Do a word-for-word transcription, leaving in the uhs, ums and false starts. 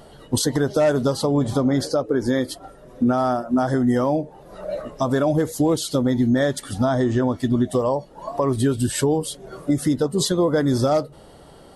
O secretário da Saúde também está presente na, na reunião. Haverá um reforço também de médicos na região aqui do litoral para os dias dos shows. Enfim, está tudo sendo organizado